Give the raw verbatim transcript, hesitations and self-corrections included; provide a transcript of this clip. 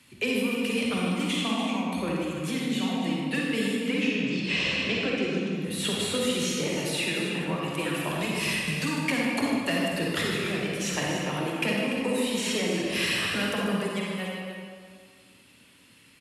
évoqué un échange entre les dirigeants des deux pays dès jeudi. Mais côté libre, une source officielle assure avoir été informée d'aucun contact prévu avec Israël par les canaux officiels. En attendant, Benjamin